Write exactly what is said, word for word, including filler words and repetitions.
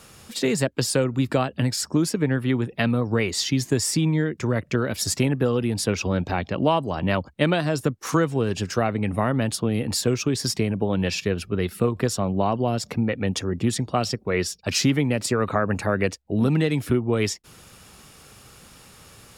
For today's episode, we've got an exclusive interview with Emma Race. She's the Senior Director of Sustainability and Social Impact at Loblaw. Now, Emma has the privilege of driving environmentally and socially sustainable initiatives with a focus on Loblaw's commitment to reducing plastic waste, achieving net zero carbon targets, eliminating food waste.